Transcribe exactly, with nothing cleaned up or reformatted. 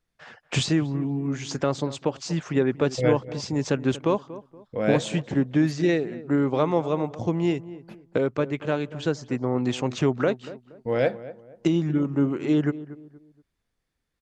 Tu sais, où, où c'était un centre sportif où il y avait patinoire, Ouais, piscine et salle de sport. ouais, Ensuite, le deuxième, le vraiment, vraiment premier, euh, pas déclaré, tout ça, c'était dans des chantiers au black. ouais. Et le, le, et le